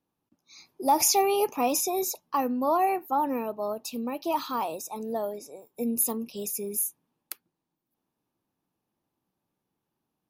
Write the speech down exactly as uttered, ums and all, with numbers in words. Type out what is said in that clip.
Luxury prices are more vulnerable to market highs and lows in some cases.